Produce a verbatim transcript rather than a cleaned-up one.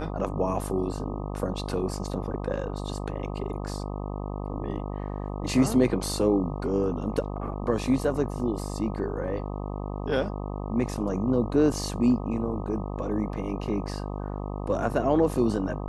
out of waffles and French toast and stuff like that. It was just pancakes for me. And she used to make them so good. I'm t- bro, she used to have like this little secret, right? Yeah. Make some like, you know, good sweet, you know, good buttery pancakes. But I, th- I don't know if it was in that